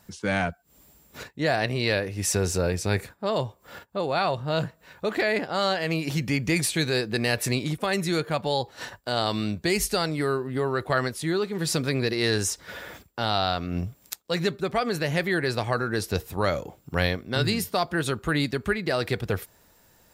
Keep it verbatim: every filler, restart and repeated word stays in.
What's that? Yeah, and he uh, he says uh, he's like, oh, oh wow, uh, okay, uh, and he, he digs through the, the nets and he, he finds you a couple um, based on your your requirements. So you're looking for something that is um, like the the problem is the heavier it is, the harder it is to throw. Right now, mm-hmm. these Thopters are pretty they're pretty delicate, but they're